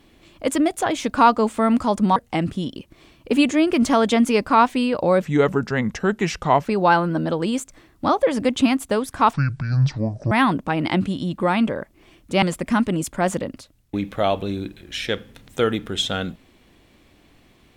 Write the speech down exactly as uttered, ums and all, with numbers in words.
It's a mid-sized Chicago firm called M P. If you drink Intelligentsia coffee, or if you ever drink Turkish coffee while in the Middle East, well, there's a good chance those coffee beans were ground by an M P E grinder. Dan is the company's president. We probably ship thirty percent